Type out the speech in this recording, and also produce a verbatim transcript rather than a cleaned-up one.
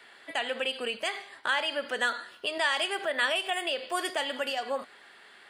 தள்ளுபடி குறித்த அறிவிப்பு தான். இந்த அறிவிப்பு நகைக்கடன் எப்போது தள்ளுபடியாகும்